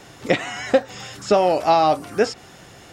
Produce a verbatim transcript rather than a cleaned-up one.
So uh, this